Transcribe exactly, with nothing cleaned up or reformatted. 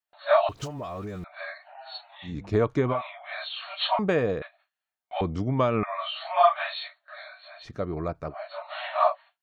어촌 마을에는 이 개혁 개방 수천 배, 뭐 누구 말로는 수만 배씩 그 집값이 올랐다고.